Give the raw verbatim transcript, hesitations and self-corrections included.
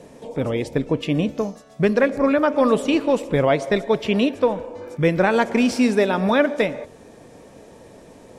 pero ahí está el cochinito. Vendrá el problema con los hijos, pero ahí está el cochinito. Vendrá la crisis de la muerte,